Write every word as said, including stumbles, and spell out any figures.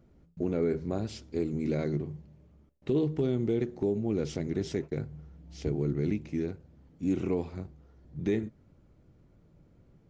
Una vez más, el milagro. Todos pueden ver cómo la sangre seca se vuelve líquida y roja dentro